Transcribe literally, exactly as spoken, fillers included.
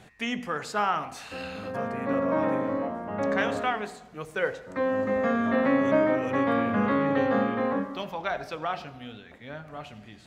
deeper sound. Can you start with your third? Don't forget, it's a Russian music, yeah? Russian piece.